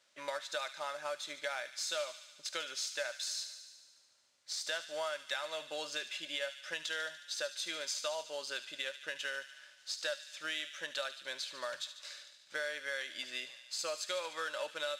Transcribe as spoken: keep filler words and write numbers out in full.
Marks dot com how-to guide. So let's go to the steps. Step one, download Bullzip P D F printer. Step two, install Bullzip P D F printer. Step three, print documents from March. Very, very easy. So let's go over and open up